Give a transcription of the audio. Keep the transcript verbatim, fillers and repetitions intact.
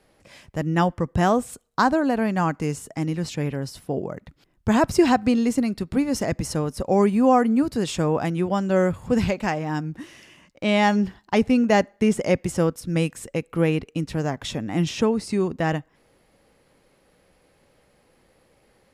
that now propels other lettering artists and illustrators forward. Perhaps you have been listening to previous episodes, or you are new to the show and you wonder who the heck I am. And I think that this episode makes a great introduction and shows you that